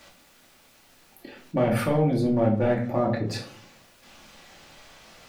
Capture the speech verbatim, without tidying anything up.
My phone is in my back pocket.